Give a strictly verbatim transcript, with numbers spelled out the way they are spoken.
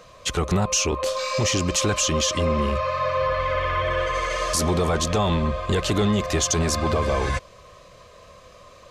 Krok naprzód, musisz być lepszy niż inni. Zbudować dom, jakiego nikt jeszcze nie zbudował.